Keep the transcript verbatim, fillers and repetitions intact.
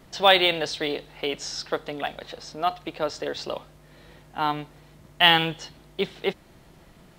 That's why the industry hates scripting languages, not because they're slow. Um, and if, if